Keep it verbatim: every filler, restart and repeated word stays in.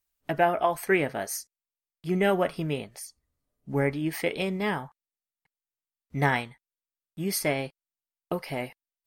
About all three of us. You know what he means. Where do you fit in now? nine. You say, okay,